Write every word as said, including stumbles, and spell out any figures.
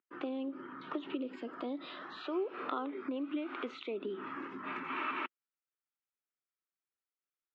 हैं, कुछ भी लिख सकते हैं। So our name plate is ready.